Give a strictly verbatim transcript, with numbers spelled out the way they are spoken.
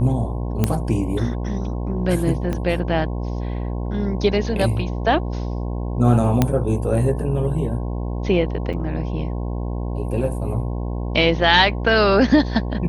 No, un fastidio. Bueno, eso es verdad. Mm, ¿Quieres una Eh, pista? no, no, vamos rapidito. Es de tecnología. Sí, es de tecnología. El teléfono. Exacto.